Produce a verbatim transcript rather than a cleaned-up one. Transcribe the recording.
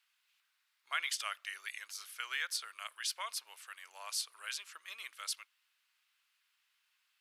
Mining Stock Daily and its affiliates are not responsible for any loss arising from any investment